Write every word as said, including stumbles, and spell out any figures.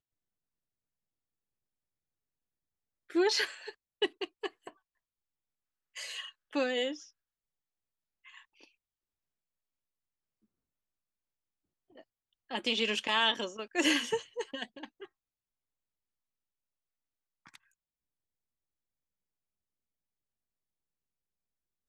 Pois. Pois. A atingir os carros ou coisa assim.